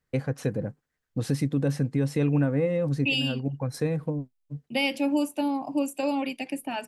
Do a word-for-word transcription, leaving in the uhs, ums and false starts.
etcétera. No sé si tú te has sentido así alguna vez o si tienes Sí, algún consejo. de hecho, justo, justo ahorita que estabas